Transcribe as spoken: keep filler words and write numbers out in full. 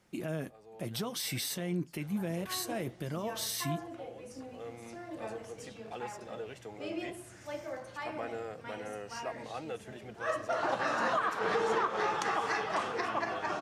Eh, eh già si sente diversa e però si... Also im Prinzip alles in alle Richtungen irgendwie. Ich habe meine, meine Schlappen an, natürlich mit weißen Socken.